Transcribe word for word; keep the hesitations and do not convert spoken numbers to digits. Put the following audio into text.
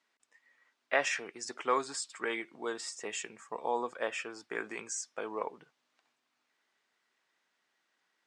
Esher is the closest railway station for all of Esher's buildings by road.